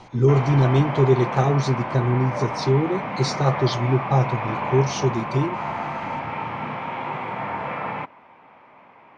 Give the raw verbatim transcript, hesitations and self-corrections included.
L'ordinamento delle cause di canonizzazione è stato sviluppato nel corso dei tempi